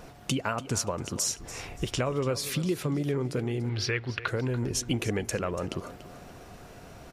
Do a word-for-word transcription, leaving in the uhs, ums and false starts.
Die Art des Wandels. Ich glaube, was viele Familienunternehmen sehr gut können, ist inkrementeller Wandel.